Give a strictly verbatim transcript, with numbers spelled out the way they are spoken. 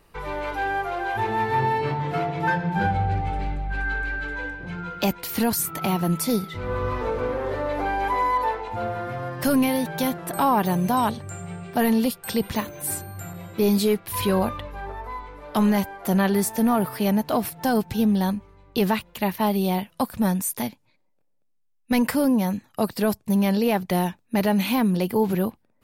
Ett frostäventyr. Kungariket Arendal var en lycklig plats vid en djup fjord. Om nätterna lyste norrskenet ofta upp himlen i vackra färger och mönster. Men kungen och drottningen levde med en hemlig oro